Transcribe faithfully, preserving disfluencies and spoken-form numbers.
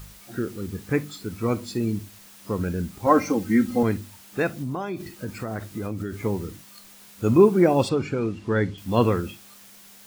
accurately depicts the drug scene from an impartial viewpoint that might attract younger children. The movie also shows Greg's mother's